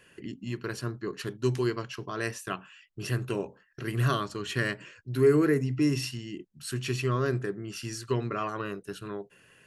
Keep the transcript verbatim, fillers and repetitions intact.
Io per esempio, cioè dopo che faccio palestra mi sento rinato, cioè due ore di pesi successivamente mi si sgombra la mente, sono